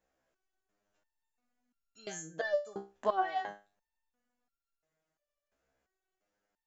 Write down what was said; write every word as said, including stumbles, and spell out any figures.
Пизда тупая.